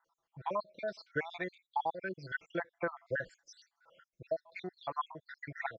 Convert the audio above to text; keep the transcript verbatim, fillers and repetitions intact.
Northwest vary orange reflective vests walking along the entrance.